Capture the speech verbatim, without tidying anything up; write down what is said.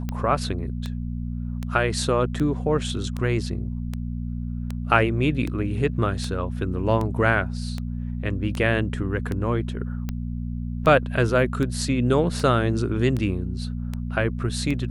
crossing it, I saw two horses grazing. I immediately hid myself in the long grass and began to reconnoiter. But as I could see no signs of Indians, I proceeded